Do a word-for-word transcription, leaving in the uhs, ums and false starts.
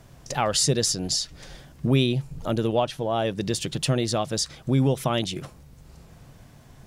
Our citizens, we, under the watchful eye of the District Attorney's Office, we will find you.